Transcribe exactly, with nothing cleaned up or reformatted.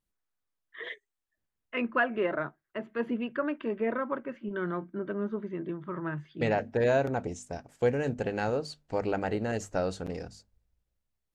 ¿En cuál guerra? Específicame qué guerra porque si no, no, no tengo suficiente Mira, información. te voy a dar una pista. Fueron entrenados por la Marina de Estados Unidos.